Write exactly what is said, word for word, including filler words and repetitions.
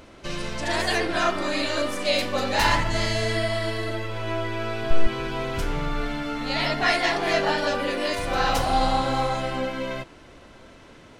Czasem mroku i ludzkiej pogardy, niech Bajda chleba dobry wysłał on.